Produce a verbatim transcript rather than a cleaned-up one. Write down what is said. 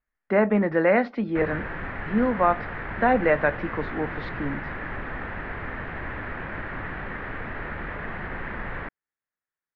Dêr binne de lêste jierren hiel wat deiblêdartikels oer ferskiend.